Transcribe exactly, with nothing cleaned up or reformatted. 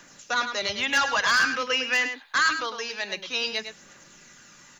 something. And you know what I'm believing? I'm believing the king is